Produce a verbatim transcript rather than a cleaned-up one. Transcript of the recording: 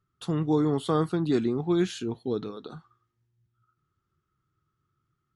通过用酸分解磷灰时获得的。